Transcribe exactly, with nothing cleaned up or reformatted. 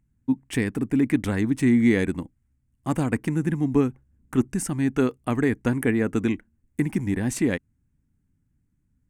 ക്ഷേത്രത്തിലേക്ക് ഡ്രൈവ് ചെയ്യുകയായിരുന്നു. അത് അടയ്ക്കുന്നതിന് മുമ്പ് കൃത്യസമയത്ത് അവിടെ എത്താൻ കഴിയാത്തതിൽ എനിക്ക് നിരാശയായി.